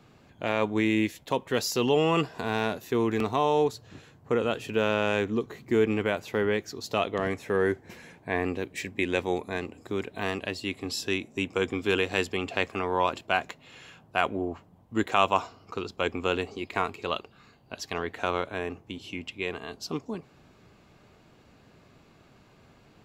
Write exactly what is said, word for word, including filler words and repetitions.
Uh, we've top dressed the lawn, uh, filled in the holes, put it, that should uh, look good in about three weeks. It will start growing through and it should be level and good. And as you can see, the bougainvillea has been taken right back. That will recover because it's bougainvillea, you can't kill it. That's going to recover and be huge again at some point.